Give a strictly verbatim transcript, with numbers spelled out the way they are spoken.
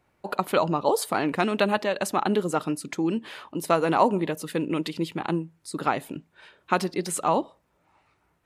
Augapfel auch mal rausfallen kann und dann hat er erstmal andere Sachen zu tun, und zwar seine Augen wiederzufinden und dich nicht mehr anzugreifen. Hattet ihr das auch?